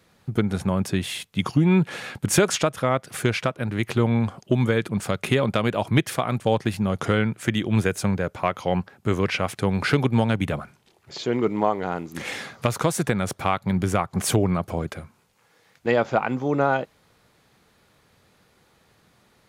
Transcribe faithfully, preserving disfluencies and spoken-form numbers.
Bündnis neunzig Die Grünen, Bezirksstadtrat für Stadtentwicklung, Umwelt und Verkehr und damit auch mitverantwortlich in Neukölln für die Umsetzung der Parkraumbewirtschaftung. Schönen guten Morgen, Herr Biedermann. Schönen guten Morgen, Herr Hansen. Was kostet denn das Parken in besagten Zonen ab heute? Naja, für Anwohner